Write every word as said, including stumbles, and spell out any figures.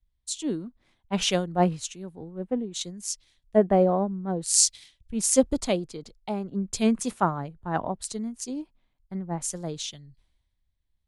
It's true, as shown by history of all revolutions, that they are most precipitated and intensified by obstinacy and vacillation.